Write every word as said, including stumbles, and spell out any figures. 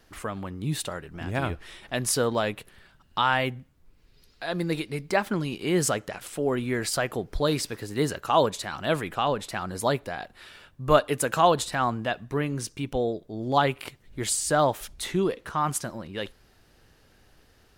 from when you started, Matthew. Yeah. And so like I I mean, like it, it definitely is like that four-year cycle place because it is a college town. Every college town is like that. But it's a college town that brings people like yourself to it constantly. Like